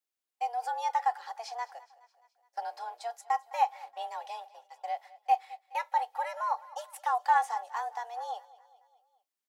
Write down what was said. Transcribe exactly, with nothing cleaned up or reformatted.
で望みは高く果てしなく、そのトンチを使ってみんなを元気にさせる。でやっぱりこれもいつかお母さんに会うために